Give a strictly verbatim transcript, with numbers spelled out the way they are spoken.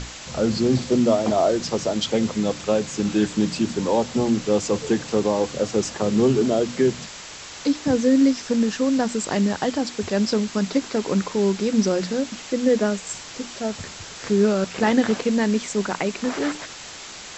Also ich finde eine Alterseinschränkung ab dreizehn definitiv in Ordnung, da es auf TikTok auch F S K null Inhalt gibt. Ich persönlich finde schon, dass es eine Altersbegrenzung von TikTok und Co. geben sollte. Ich finde, dass TikTok für kleinere Kinder nicht so geeignet ist.